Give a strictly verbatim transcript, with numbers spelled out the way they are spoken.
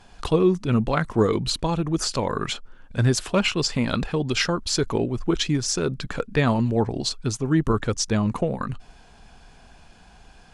clothed in a black robe spotted with stars, and his fleshless hand held the sharp sickle with which he is said to cut down mortals as the reaper cuts down corn.